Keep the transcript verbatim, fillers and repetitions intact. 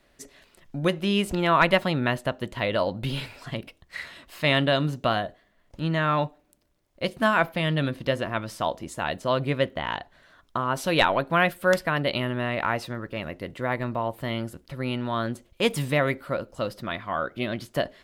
with these, you know, I definitely messed up the title being, like, fandoms, but, you know, it's not a fandom if it doesn't have a salty side, so I'll give it that. Uh, so yeah, like, when I first got into anime, I just remember getting, like, the Dragon Ball things, the three-in-ones. It's very cr- close to my heart, you know, just to